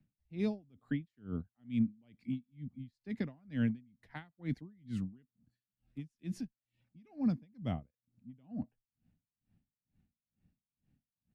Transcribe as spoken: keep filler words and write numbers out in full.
impale the creature. I mean, like you, you stick it on there, and then you halfway through, you just rip. It's it's. A, you don't want to think about it. You don't.